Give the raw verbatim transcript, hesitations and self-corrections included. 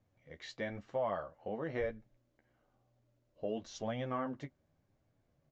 Extend far overhead, hold sling and arm to